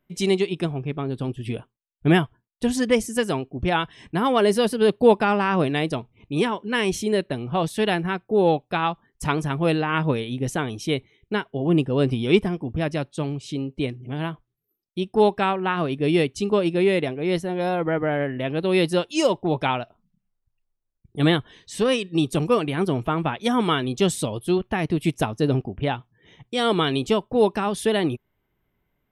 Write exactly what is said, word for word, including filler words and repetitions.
今天就一根红 K 棒就冲出去了，有没有？就是类似这种股票啊，然后完了之后是不是过高拉回那一种？你要耐心的等候，虽然它过高常常会拉回一个上影线。那我问你个问题，有一档股票叫中兴电，有没有看到？一过高拉回一个月，经过一个月、两个月、三个不不两个多月之后又过高了，有没有？所以你总共有两种方法，要么你就守株待兔去找这种股票，要么你就过高，虽然你